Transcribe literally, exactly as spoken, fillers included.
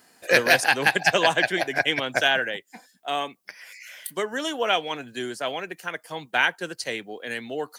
the rest of the to live tweet the game on Saturday. Um, but really what I wanted to do is I wanted to kind of come back to the table in a more